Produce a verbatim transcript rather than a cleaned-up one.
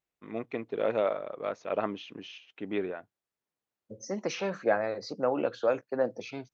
ممكن تلاقيها بقى سعرها مش مش كبير يعني. بس أنت شايف يعني سيبني أقول لك سؤال كده، أنت شايف